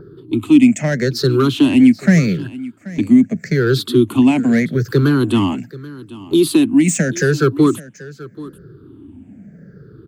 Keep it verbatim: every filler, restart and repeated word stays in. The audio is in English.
including targets in Russia and Ukraine. The group appears to collaborate with Gamera Dawn. E S A T researchers report